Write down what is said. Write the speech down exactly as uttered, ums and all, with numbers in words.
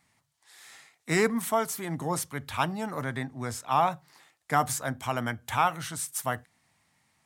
Ebenfalls wie in Großbritannien oder den U S A gab es ein parlamentarisches Zwei